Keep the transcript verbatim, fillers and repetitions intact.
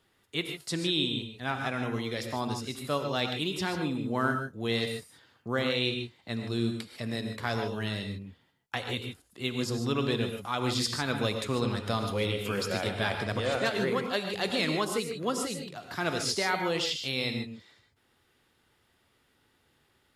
it, it to me, and I, I don't know where you guys fall on this, it felt like anytime we weren't with Rey and Luke and then Kylo Ren, I, it it was a little bit of I was just kind of like twiddling my thumbs waiting for us to get back to that point. Yeah, now, one, again, once they once they kind of establish and